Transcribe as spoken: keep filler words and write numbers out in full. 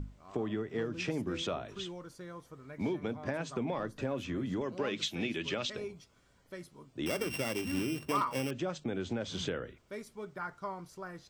for your air chamber size. Movement past the mark tells you your brakes need adjusting. The other side is used when an adjustment is necessary. Facebook.com slash